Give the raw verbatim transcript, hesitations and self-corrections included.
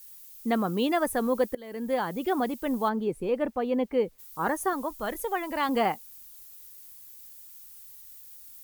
நம்ம மீனவ சமூகத்துல இருந்து அதிக மதிப்பெண் வாங்கிய சேகர் பையனுக்கு அரசாங்கம் பரிசு வழங்குறாங்க.